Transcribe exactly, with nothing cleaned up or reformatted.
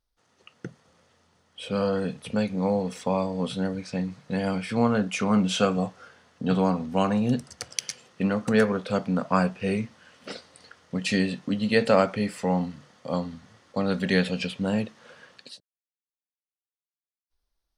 So it's making all the files and everything. Now if you want to join the server and you're the one running it, you're not going to be able to type in the I P, which is, when you get the I P from um, one of the videos I just made,